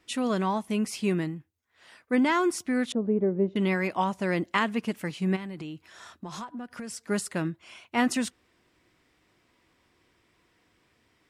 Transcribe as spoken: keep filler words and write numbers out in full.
spiritual and all things human. Renowned spiritual leader, visionary, author, and advocate for humanity, Mahatma Chris Griscom answers